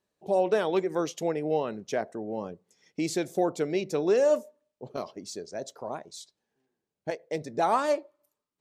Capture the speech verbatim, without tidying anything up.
Paul down. Look at verse twenty-one of chapter one. He said, for to me to live, well, he says, that's Christ. Hey, and to die,